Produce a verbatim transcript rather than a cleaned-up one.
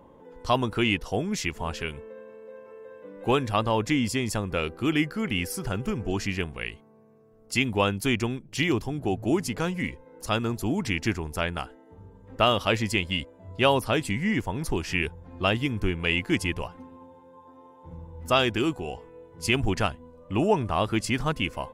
它们可以同时发生。观察到这一现象的格雷戈里斯坦顿博士认为，尽管最终只有通过国际干预才能阻止这种灾难，但还是建议要采取预防措施来应对每个阶段。在德国、柬埔寨、卢旺达和其他地方，